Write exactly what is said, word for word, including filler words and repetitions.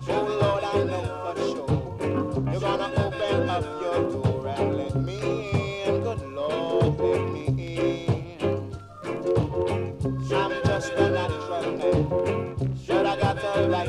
Oh Lord, I know for sure you're gonna open up your door and let me in. Good Lord, let me in. I'm just a natural man, but I got a right